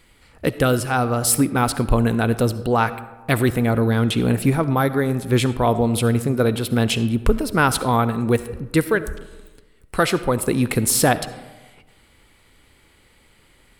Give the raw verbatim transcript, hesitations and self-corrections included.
It does have a sleep mask component in that it does black everything out around you. And if you have migraines, vision problems, or anything that I just mentioned, you put this mask on, and with different pressure points that you can set,